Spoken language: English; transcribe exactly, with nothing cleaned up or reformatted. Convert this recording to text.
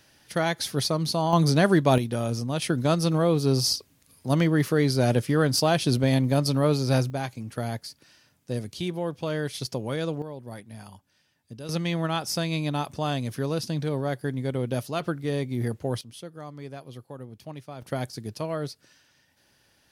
tracks for some songs, and everybody does, unless you're Guns N' Roses. Let me rephrase that. If you're in Slash's band, Guns N' Roses has backing tracks. They have a keyboard player. It's just the way of the world right now. It doesn't mean we're not singing and not playing. If you're listening to a record and you go to a Def Leppard gig, you hear Pour Some Sugar on Me. That was recorded with twenty-five tracks of guitars.